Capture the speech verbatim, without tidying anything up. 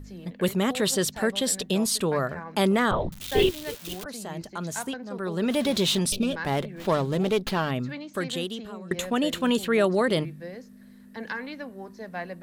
with mattresses purchased in-store. And now, save fifty percent on the Sleep Number limited edition snake bed for a limited time. For J D Power twenty twenty-three award in and only the water available